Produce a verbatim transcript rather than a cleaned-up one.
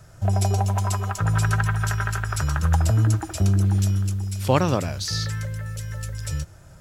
Fora d'hores.